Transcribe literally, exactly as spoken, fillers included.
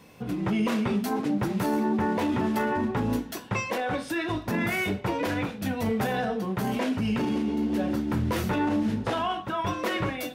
Every single day make you a memory. Don't, don't leave me